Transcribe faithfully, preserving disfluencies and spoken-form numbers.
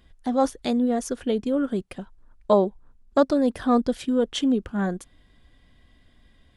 I was envious of Lady Ulrika. Oh, not on account of you or Jimmy Brand.